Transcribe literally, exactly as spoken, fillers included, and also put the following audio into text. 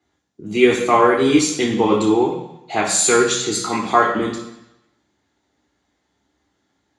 The authorities in Bordeaux have searched his compartment.